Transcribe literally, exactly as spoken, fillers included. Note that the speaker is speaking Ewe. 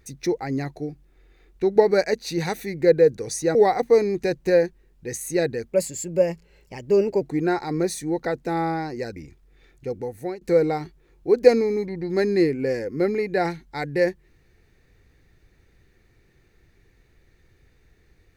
ti tso anyako. Togbɔ be etsi hafi ge ɖe dɔ sia wɔa eƒe nutete ɖe sia ɖe kple susu be yeado nukokoe na ame siwo katã yaɖi. Dzɔgbevɔ̃e tɔe la, wode nu nuɖuɖu me nɛ le memliɖa aɖe